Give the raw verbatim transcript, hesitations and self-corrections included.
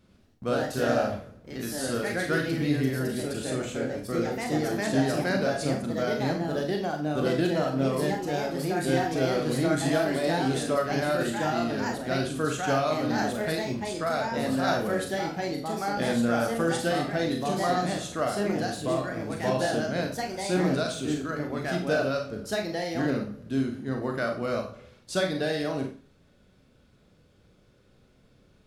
But uh, it's, uh, it's great to be here and get to associate with Brother Steve. I found out something about him that I did not know. That I did not know. That uh, when he was a young man, he just started out, he got his first job, and he was painting stripes on the highway. First day he painted two miles. And uh, first day he painted two miles of stripes. Simmons, that's just great. The boss said, "Man, Simmons, that's just great. We keep that up, and second day you're gonna do, you're gonna work out well." Second day, he only